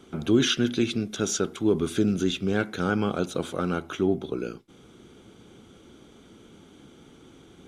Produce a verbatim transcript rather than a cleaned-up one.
Durchschnittlichen Tastatur befinden sich mehr Keime als auf einer Klobrille.